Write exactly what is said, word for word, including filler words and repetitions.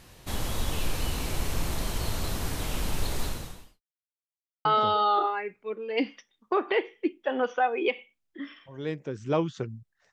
Ay, por lento, pobrecito, no sabía. Por lento, Slauson.